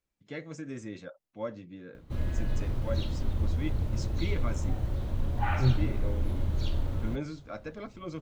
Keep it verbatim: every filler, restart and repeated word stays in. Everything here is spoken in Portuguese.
O que é que você deseja? Pode vir, você, você pode possuir? Isso cria vazio. Isso cria, é um- pelo menos até pela filosofia